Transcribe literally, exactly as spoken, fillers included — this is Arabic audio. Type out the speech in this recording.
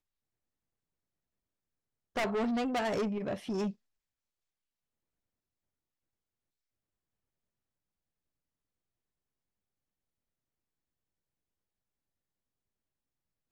طب وهناك بقى ايه بيبقى فيه ايه؟